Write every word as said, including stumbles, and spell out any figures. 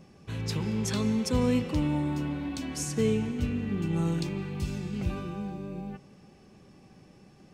重沉在歌聲裏。